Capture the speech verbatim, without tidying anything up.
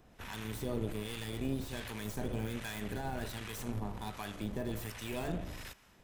Anunció lo que es la grilla, comenzar con la venta de entradas, ya empezamos a, a palpitar el festival